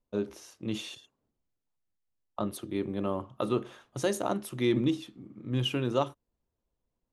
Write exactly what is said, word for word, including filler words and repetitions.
Halt nicht anzugeben, genau. Also, was heißt anzugeben? Nicht mir schöne Sachen